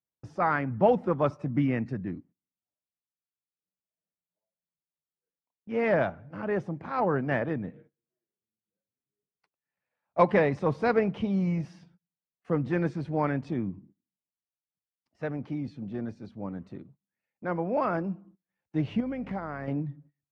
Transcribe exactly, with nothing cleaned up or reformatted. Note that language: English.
assigned both of us to be in to do. Yeah, now there's some power in that, isn't it? Okay, so seven keys from Genesis one and two. Seven keys from Genesis one and two. Number one, the humankind